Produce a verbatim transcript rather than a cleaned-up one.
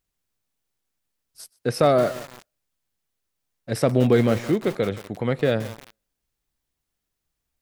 Essa, essa bomba aí machuca, cara? Tipo, como é que é?